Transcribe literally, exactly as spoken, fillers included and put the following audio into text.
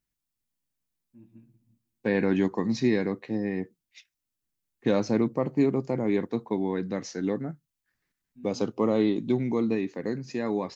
Ujú. Pero yo considero que, que va a ser un partido no tan abierto como en Barcelona. Va a Ujú. ser por ahí de un gol de diferencia o